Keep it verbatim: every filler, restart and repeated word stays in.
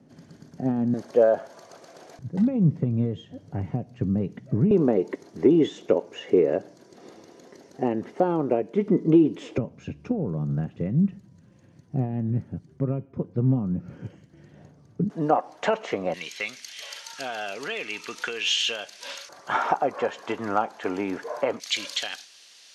And uh, the main thing is I had to make remake these stops here, and found I didn't need stops at all on that end, and but I put them on not touching anything, uh, really, because uh, I just didn't like to leave empty tap